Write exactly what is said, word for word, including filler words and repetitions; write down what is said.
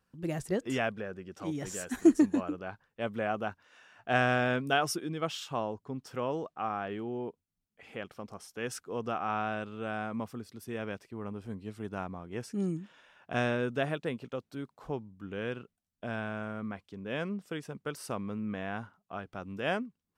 begeistret? Jeg ble digitalt yes. begeistret som bare det. Jeg ble det. Uh, nei, altså universal kontroll er jo helt fantastisk, og det er, uh, man får lyst til å si, jeg vet ikke hvordan det funker, fordi det er magisk. Mm. Uh, det er helt enkelt at du kobler uh, Mac'en din, for eksempel, sammen med iPaden din,